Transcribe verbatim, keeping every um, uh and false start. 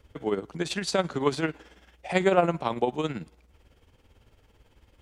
보여요. 근데 실상 그것을 해결하는 방법은